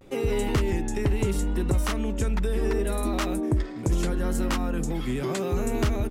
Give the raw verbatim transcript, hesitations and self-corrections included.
तेरे इश्क दा सानू चंदेरा नशा जा सवार हो गया।